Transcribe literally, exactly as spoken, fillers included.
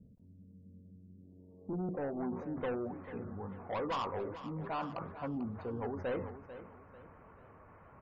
邊個會知道屯門海華路邊間雲吞麵最好食？